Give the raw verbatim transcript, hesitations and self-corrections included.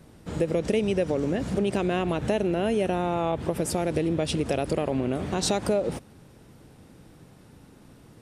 De vreo trei mii de volume. Bunica mea maternă era profesoară de limba și literatura română, așa că